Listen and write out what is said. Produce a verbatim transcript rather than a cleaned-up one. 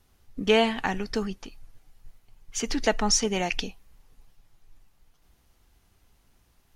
Guerre à l'autorité. C'est toute la pensée des laquais.